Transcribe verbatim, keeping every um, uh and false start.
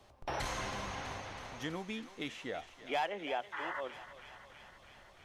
जनूबी एशिया ग्यारह रियासतों और